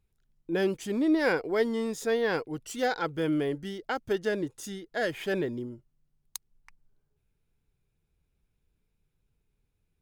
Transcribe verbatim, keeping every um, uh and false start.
Nantwinini a wanyinsɛn a otua abɛnman bi apagya ne ti ɛrehwɛ n'anim.